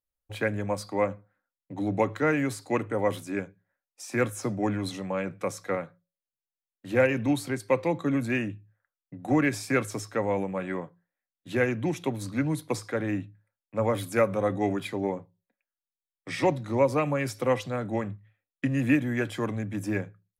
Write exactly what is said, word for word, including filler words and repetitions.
Молчание Москва, глубока ее скорбь о вожде, сердце болью сжимает тоска. Я иду средь потока людей, горе сердце сковало мое. Я иду, чтоб взглянуть поскорей на вождя дорогого чело. Жжет глаза мои страшный огонь, и не верю я черной беде.